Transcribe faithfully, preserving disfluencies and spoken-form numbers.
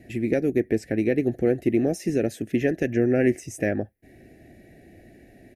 Ha specificato che per scaricare i componenti rimossi sarà sufficiente aggiornare il sistema.